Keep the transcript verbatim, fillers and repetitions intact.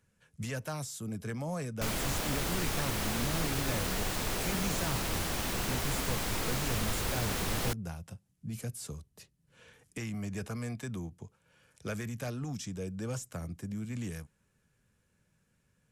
Via Tassone Tremoe dal fustigatore caldo di mare in lerdo. Che risata! Ma questò tuttavia una scarica ritardata di cazzotti. E immediatamente dopo la verità lucida e devastante di un rilievo.